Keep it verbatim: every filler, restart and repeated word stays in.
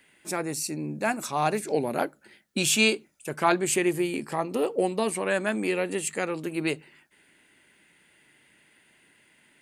Hadisinden hariç olarak işi işte kalbi şerifi yıkandı, ondan sonra hemen miraca çıkarıldı gibi